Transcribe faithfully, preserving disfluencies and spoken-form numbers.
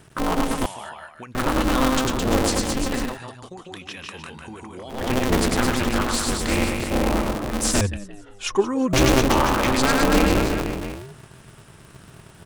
When coming on towards him, he beheld a portly gentleman who had walked into his house and said, "Scrooge,